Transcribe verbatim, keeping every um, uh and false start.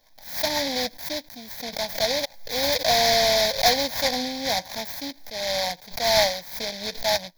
sans les pieds qui sont installés. Et euh, elle est fournie en principe, euh, en tout cas euh, si elle n'y est pas, vous